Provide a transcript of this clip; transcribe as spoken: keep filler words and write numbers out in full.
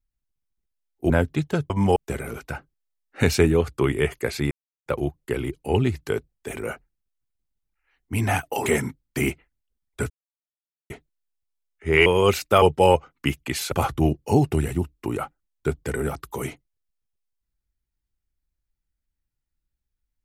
Näytti töttömotteröltä. Se johtui ehkä siitä, että ukkeli oli tötterö. Minä okentti, tötterö. Heosta opo, pikkissä tapahtuu outoja juttuja, tötterö jatkoi.